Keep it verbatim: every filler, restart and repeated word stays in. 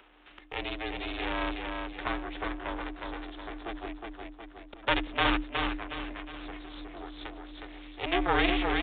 and even the uh, Congress got caught on it quickly, quickly, quickly. But it's not, it's not. It's a civil, civil, civil. Enumeration